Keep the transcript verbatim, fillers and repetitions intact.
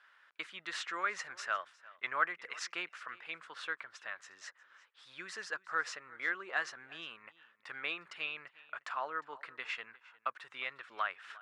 If he destroys himself in order to escape from painful circumstances, he uses a person merely as a mean to maintain a tolerable condition up to the end of life.